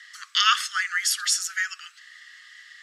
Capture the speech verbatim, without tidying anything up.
offline resources available.